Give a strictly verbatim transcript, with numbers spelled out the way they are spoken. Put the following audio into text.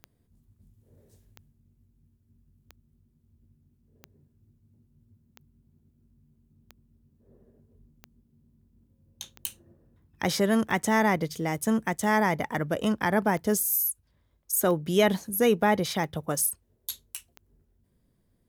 ashirin a tara da talatin a tara da arba'in a raba ta sau biyar zai ba da sha takwas.